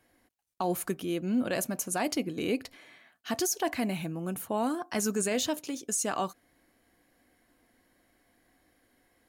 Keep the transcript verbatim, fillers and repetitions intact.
aufgegeben oder erstmal zur Seite gelegt. Hattest du da keine Hemmungen vor? Also gesellschaftlich ist ja auch